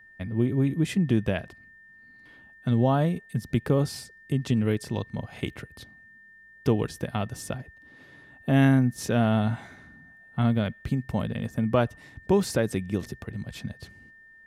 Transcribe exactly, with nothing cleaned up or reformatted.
And we, we, we shouldn't do that. And why? It's because it generates a lot more hatred towards the other side. And uh, I'm not going to pinpoint anything, but both sides are guilty pretty much in it.